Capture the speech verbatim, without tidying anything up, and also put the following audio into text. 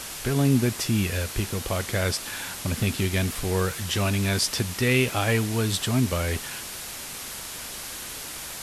Spilling the Tea, a Pico podcast. I want to thank you again for joining us. Today I was joined by